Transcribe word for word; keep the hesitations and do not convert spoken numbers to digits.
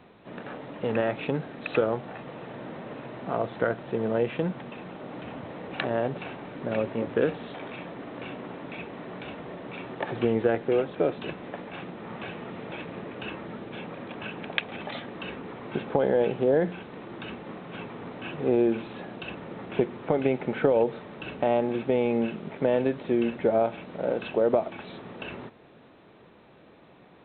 in action. So I'll start the simulation, and now looking at this, it's doing exactly what it's supposed to. This point right here is the point being controlled and is being commanded to draw a square box.